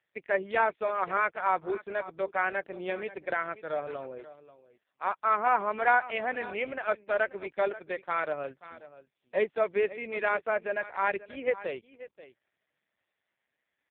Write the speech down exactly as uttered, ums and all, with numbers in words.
कहियासँ अहाँक आभूषणक दोकानक नियमित ग्राहक रहलहुँ अछि आ अहाँ हमरा एहन निम्न स्तरक विकल्प देखा रहल छी। एहिसँ बेसी निराशाजनक आर की हेतै?